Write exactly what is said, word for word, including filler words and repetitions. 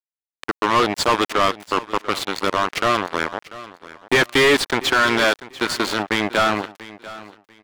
to promote and sell the drug for purposes that aren't shown on the label. The F D A is concerned that this isn't being done with